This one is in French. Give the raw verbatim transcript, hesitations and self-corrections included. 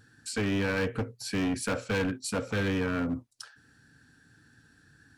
C'est, euh, écoute, c'est, ça fait, ça fait, euh,